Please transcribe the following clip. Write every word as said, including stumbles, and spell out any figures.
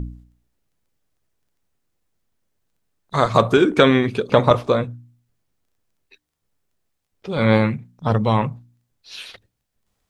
حطيت كم كم حرف طيب؟ تمام، أربعة.